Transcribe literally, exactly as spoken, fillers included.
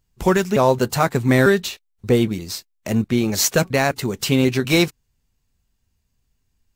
Reportedly, all the talk of marriage, babies, and being a stepdad to a teenager gave